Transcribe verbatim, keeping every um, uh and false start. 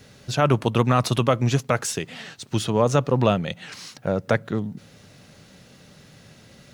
třeba dopodrobná, co to pak může v praxi způsobovat za problémy, tak